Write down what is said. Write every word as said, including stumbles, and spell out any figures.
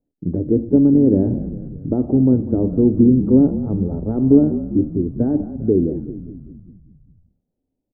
D'aquesta manera va començar el seu vincle amb la Rambla i Ciutat Vella.